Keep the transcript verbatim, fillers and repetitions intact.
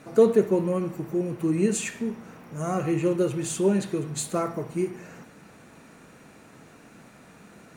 tanto econômico como turístico, na região das Missões, que eu destaco aqui.